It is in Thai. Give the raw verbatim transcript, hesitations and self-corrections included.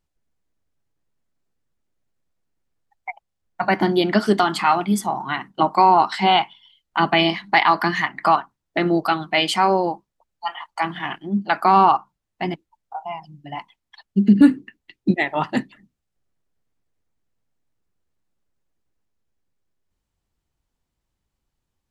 เราไปตอนเย็นก็คือตอนเช้าวันที่สองอ่ะเราก็แค่เอาไปไปเอากังหันก่อนไปมูกังไปเช่ากังหันแล้วก็ไปไหนตอนแรกลืมไปแล้วไหนวะ